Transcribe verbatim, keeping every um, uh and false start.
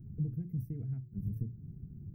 Double click and see what happens. And see.